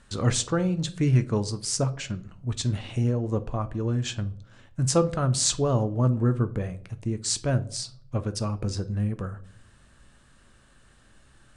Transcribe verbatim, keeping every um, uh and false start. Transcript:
are strange vehicles of suction which inhale the population and sometimes swell one riverbank at the expense of its opposite neighbor.